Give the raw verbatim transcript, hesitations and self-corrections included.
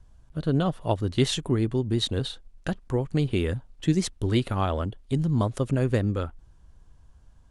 But enough of the disagreeable business that brought me here to this bleak island in the month of November.